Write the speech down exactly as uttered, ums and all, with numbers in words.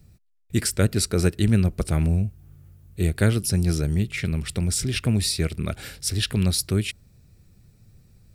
И, кстати сказать, именно потому и окажется незамеченным, что мы слишком усердно, слишком настойчиво